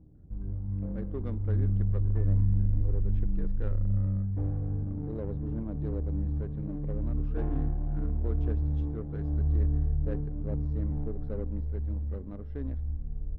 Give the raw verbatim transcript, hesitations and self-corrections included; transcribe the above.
По итогам проверки прокурором города Черкесска было возбуждено дело об административном правонарушении по части четвёртой статьи пять двадцать семь Кодекса об административных правонарушениях.